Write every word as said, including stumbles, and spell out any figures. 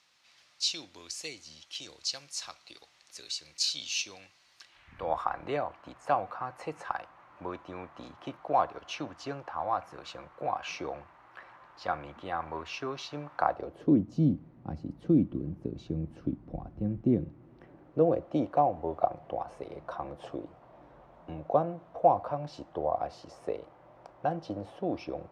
手无细字去互针插着，造成刺伤。大汉了，伫灶骹切菜，无张持去挂着手指头啊，造成挂伤。食物件无小心夹着喙齿，也是喙唇造成喙破等等，拢会致到无共大细的空喙。毋管破空是大还是细，咱真事上